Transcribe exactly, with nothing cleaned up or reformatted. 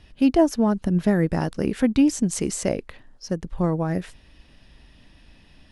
"He does want them very badly, for decency's sake," said the poor wife.